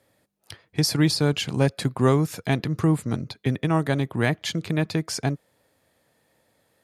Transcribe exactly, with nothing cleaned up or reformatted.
His research led to growth and improvement in inorganic reaction kinetics and